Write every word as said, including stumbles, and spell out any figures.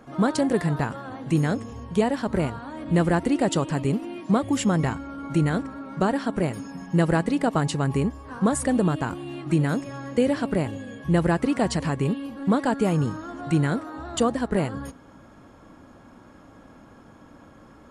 माँ चंद्रघंटा दिनांक ग्यारह अप्रैल। नवरात्रि का चौथा दिन माँ कुष्मांडा दिनांक बारह अप्रैल। नवरात्रि का पांचवां दिन माँ स्कंद माता दिनांक तेरह अप्रैल। नवरात्रि का छठा दिन माँ कात्यायनी दिनांक चौदह अप्रैल।